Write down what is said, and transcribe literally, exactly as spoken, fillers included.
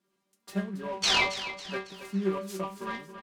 Tell me about the fear of suffering